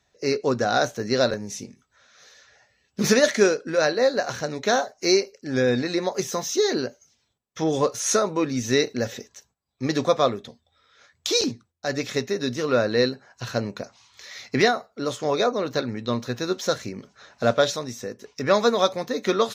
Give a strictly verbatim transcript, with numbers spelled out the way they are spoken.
et Oda, c'est-à-dire à la Nissim. Donc ça veut dire que le Hallel à Hanouka est le, l'élément essentiel pour symboliser la fête. Mais de quoi parle-t-on? Qui a décrété de dire le Hallel à Hanouka? Eh bien, lorsqu'on regarde dans le Talmud, dans le traité de Psachim, à la page cent dix-sept, eh bien, on va nous raconter que lorsque